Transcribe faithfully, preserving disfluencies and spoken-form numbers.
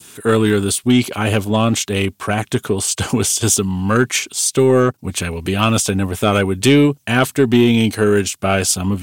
earlier this week, I have launched a Practical Stoicism merch store, which I will be honest, I never thought I would do, after being encouraged by some of